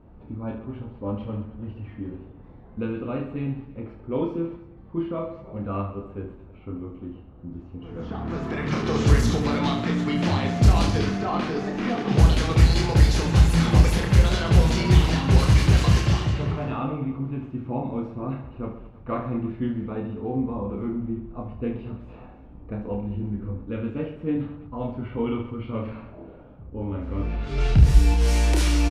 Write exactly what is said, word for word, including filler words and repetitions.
Die beiden Push-Ups waren schon richtig schwierig. Level dreizehn, Explosive Push-Ups, und da wird es jetzt schon wirklich ein bisschen schwer. Ich habe keine Ahnung, wie gut jetzt die Form aus war. Ich habe gar kein Gefühl, wie weit ich oben war oder irgendwie, aber ich denke, ich habe es ganz ordentlich hinbekommen. Level sechzehn, Arm to Shoulder Push-Up. Oh mein Gott.